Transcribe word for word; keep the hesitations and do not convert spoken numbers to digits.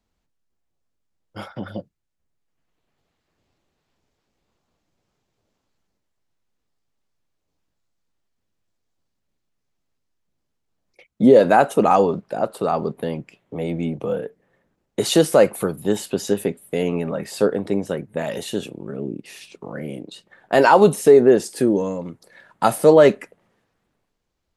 Yeah, that's what I would that's what I would think maybe, but it's just like for this specific thing and like certain things like that, it's just really strange. And I would say this too, um, I feel like